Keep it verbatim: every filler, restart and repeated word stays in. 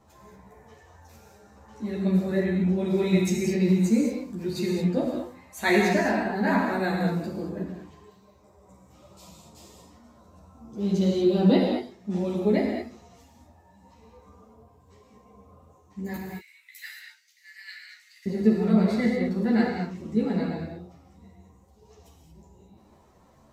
এরকম করে গোল গোল লিচি কেটে নিয়েছি লুচির মতো। সাইজটা আপনারা আপনারা আপনার মতো করবেন। এই যে এইভাবে গোল করে না যদি ভালোবাসে প্রথমে না দিয়ে বানাবেন।